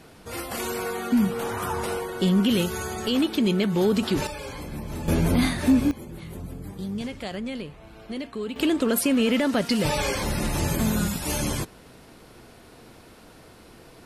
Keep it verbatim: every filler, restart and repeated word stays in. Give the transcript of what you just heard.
എങ്കിലേ എനിക്ക് നിന്നെ ബോധിക്കൂ. ഇങ്ങനെ കരഞ്ഞാലേ നിനക്കൊരിക്കലും തുളസിയെ നേരിടാൻ പറ്റില്ല.